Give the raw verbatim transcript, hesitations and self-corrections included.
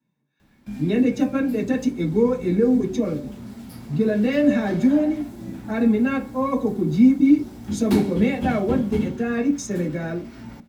ñande capanɗe tati e goo e lewru col gila nden ha joni arminat o koko jiiɓi sabu ko meeɗa wadde e tarik Sénégal